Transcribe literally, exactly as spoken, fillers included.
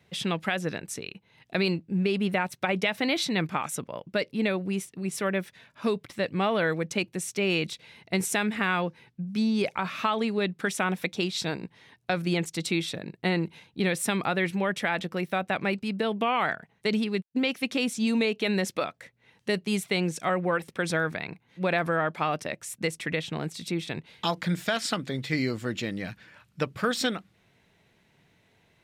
presidency. I mean, maybe that's by definition impossible. But, you know, we we sort of hoped that Mueller would take the stage and somehow be a Hollywood personification of the institution. And, you know, some others more tragically thought that might be Bill Barr, that he would make the case you make in this book, that these things are worth preserving, whatever our politics, this traditional institution. I'll confess something to you, Virginia. The person